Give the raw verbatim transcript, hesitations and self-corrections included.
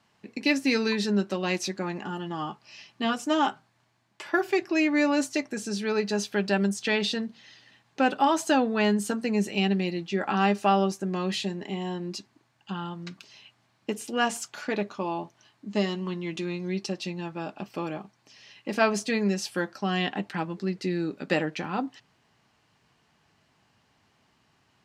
it gives the illusion that the lights are going on and off. Now it's not perfectly realistic. This is really just for a demonstration. But also when something is animated, your eye follows the motion, and um, it's less critical than when you're doing retouching of a, a photo. If I was doing this for a client, I'd probably do a better job.